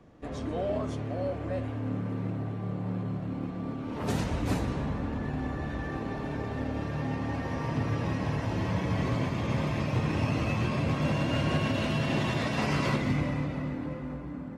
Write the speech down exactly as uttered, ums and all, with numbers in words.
It's yours already.